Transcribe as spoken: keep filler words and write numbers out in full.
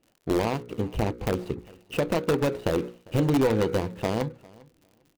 lock and cap pricing. Check out their website, henry oil dot com.